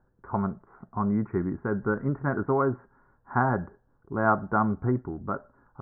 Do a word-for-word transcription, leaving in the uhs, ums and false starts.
comments on YouTube. He said the internet has always had loud, dumb people, but I